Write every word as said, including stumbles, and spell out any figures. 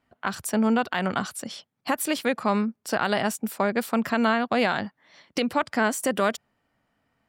achtzehnhunderteinundachtzig. Herzlich willkommen zur allerersten Folge von Kanal Royal, dem Podcast der Deutschen